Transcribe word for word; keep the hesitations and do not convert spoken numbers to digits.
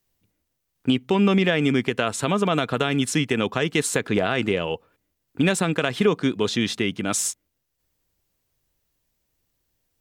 日本の未来に向けたさまざまな課題についての解決策やアイデアを皆さんから広く募集していきます。